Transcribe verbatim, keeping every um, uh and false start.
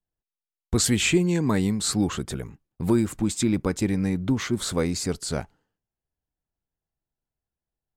Посвящение моим слушателям. Вы впустили потерянные души в свои сердца.